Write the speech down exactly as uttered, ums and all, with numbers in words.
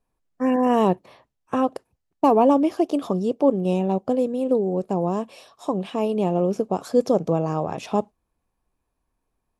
อ่าเอาแต่ว่าเราไม่เคยกินของญี่ปุ่นไงเราก็เลยไม่รู้แต่ว่าของไทยเนี่ยเรารู้สึกว่าคือส่วนตัวเราอ่ะชอบ